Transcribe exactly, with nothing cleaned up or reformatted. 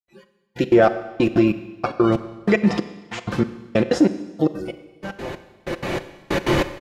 the the locker room.